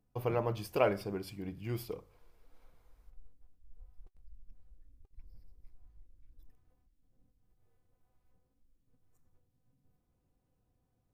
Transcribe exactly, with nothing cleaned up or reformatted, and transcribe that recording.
a fare la magistrale in cyber security, giusto?